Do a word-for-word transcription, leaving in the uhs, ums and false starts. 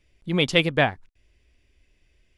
You may take it back.